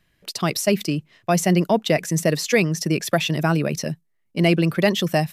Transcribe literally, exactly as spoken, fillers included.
type safety by sending objects instead of strings to the expression evaluator, enabling credential theft